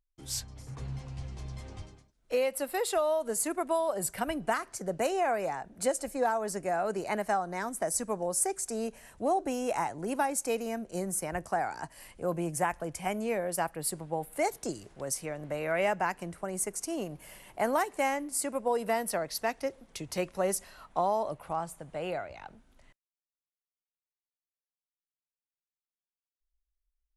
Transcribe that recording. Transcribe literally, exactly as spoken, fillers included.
It's official. The Super Bowl is coming back to the Bay Area. Just a few hours ago, the N F L announced that Super Bowl sixty will be at Levi Stadium in Santa Clara. It will be exactly ten years after Super Bowl fifty was here in the Bay Area back in twenty sixteen. And like then, Super Bowl events are expected to take place all across the Bay Area.